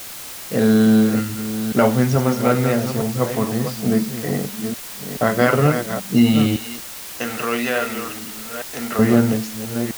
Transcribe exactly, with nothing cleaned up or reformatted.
el, la ofensa más grande hacia un japonés, de que agarran y enrollan, enrollan este,